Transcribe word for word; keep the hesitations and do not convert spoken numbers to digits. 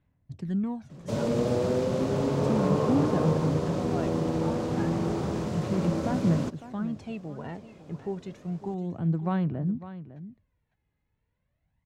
To the north of the including fragments of fine tableware imported from Gaul and the Rhineland,